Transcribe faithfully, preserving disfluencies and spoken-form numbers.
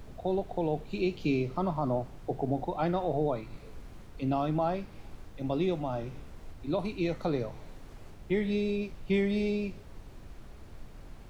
kolo kolo ki'iki hano hano o ka moku aina o Hawaii. E nai mai, e malio mai, i lohi ia ka leo. Hear ye, hear ye.